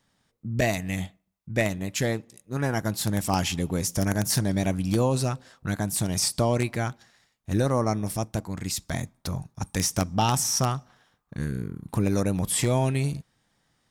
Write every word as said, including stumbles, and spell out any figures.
Bene, bene, cioè non è una canzone facile questa, è una canzone meravigliosa, una canzone storica e loro l'hanno fatta con rispetto, a testa bassa, eh, con le loro emozioni.